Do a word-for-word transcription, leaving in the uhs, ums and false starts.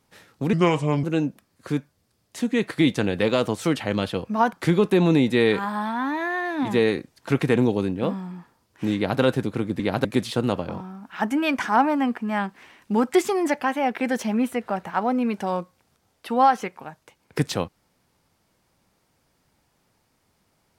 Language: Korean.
우리나라 사람들은 그 특유의 그게 있잖아요. 내가 더 술 잘 마셔. 맞... 그것 때문에 이제 아~ 이제 그렇게 되는 거거든요. 어. 근데 이게 아들한테도 그렇게 되게 아들 느껴지셨나 봐요. 어. 아드님 다음에는 그냥 못 드시는 척 하세요. 그래도 재밌을 것 같아. 아버님이 더 좋아하실 것 같아. 그쵸.